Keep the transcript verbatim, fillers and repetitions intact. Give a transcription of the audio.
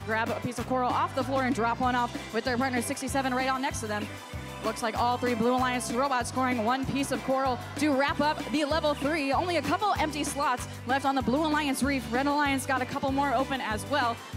grab a piece of coral off the floor and drop one off with their partner sixty-seven right on next to them. Looks like all three Blue Alliance robots scoring one piece of coral to wrap up the level three. Only a couple empty slots left on the Blue Alliance reef. Red Alliance got a couple more open as well.